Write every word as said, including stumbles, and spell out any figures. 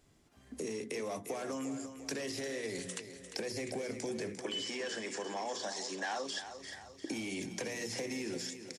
Eh, evacuaron trece, trece cuerpos de policías uniformados asesinados y tres heridos.